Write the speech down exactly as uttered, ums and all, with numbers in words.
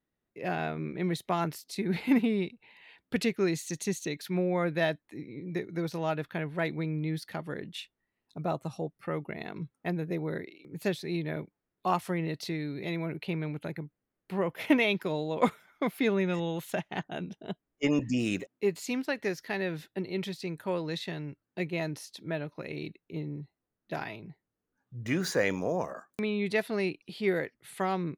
um, in response to any particularly statistics, more that th- th- there was a lot of kind of right-wing news coverage about the whole program, and that they were essentially, you know, offering it to anyone who came in with like a broken ankle or, or feeling a little sad. Indeed. It seems like there's kind of an interesting coalition against medical aid in dying. Do say more. I mean, you definitely hear it from